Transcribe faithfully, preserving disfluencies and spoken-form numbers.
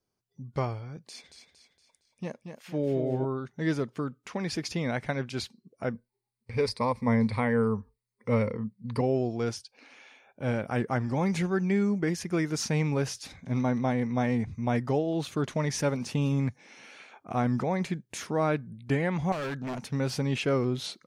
But yeah, yeah for like I said, for twenty sixteen, I kind of just I pissed off my entire uh, goal list. Uh, I, I'm going to renew basically the same list, and my, my, my, my goals for twenty seventeen, I'm going to try damn hard not to miss any shows.